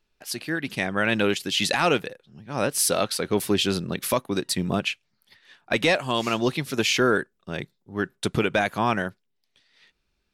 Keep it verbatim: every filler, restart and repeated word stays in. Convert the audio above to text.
a security camera, and I noticed that she's out of it. I'm like, oh, that sucks. Like, hopefully she doesn't like fuck with it too much. I get home and I'm looking for the shirt, like, where to put it back on her.